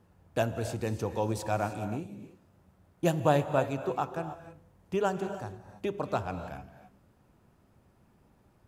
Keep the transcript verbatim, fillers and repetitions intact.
Dan Presiden Jokowi sekarang ini, yang baik-baik itu akan dilanjutkan, dipertahankan.